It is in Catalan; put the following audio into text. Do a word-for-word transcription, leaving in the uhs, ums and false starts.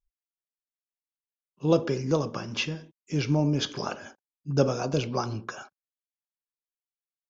La pell de la panxa és molt més clara, de vegades blanca.